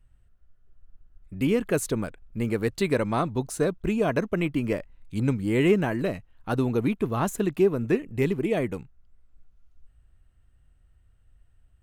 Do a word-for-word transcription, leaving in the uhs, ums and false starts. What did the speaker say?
Dear customer, நீங்க வெற்றிகரமா புக்ஸ pre order பண்ணிட்டீங்க, இன்னும் ஏழே நாள்ல அது உங்க வீட்டு வாசலுக்கே வந்து டெலிவரி ஆயிடும்.